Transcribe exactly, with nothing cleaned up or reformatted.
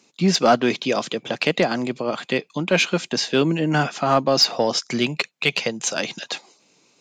Dies war durch die auf der Plakette angebrachte Unterschrift des Firmeninhabers Horst Link gekennzeichnet.